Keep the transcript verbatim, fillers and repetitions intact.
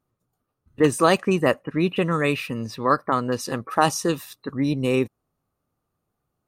It is likely that three generations worked on this impressive three-nave.